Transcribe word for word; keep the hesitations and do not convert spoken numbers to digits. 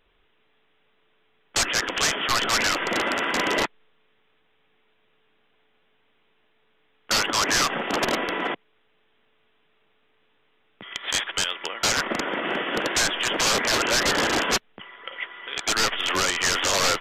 Check the plane, charge going down. Charge going down. Six commands, Blair. Better. Passengers, Blair, cabin deck. Roger. Good reference right here. It's all right.